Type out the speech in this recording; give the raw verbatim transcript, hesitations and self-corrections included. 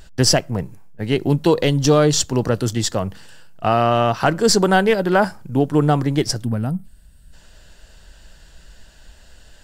the segment. Okay, untuk enjoy sepuluh peratus diskaun. Uh, harga sebenarnya adalah dua puluh enam ringgit satu balang.